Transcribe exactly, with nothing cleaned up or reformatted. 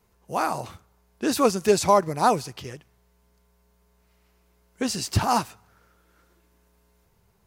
Wow, this wasn't this hard when I was a kid. This is tough.